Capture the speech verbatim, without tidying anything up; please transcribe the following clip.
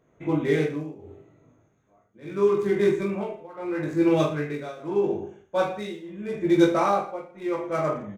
లేదు. నెల్లూరు సిటీ సింహం కోటమిరెడ్డి శ్రీనివాసరెడ్డి గారు ప్రతి ఇల్లు తిరుగుతా ప్రతి ఒక్క